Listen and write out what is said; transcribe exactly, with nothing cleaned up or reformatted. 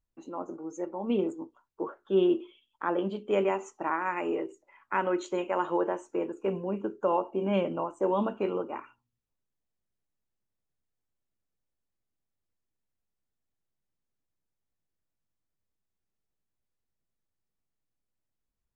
Nossa, Búzios é bom mesmo, porque além de ter ali as praias, à noite tem aquela Rua das Pedras, que é muito top, né? Nossa, eu amo aquele lugar.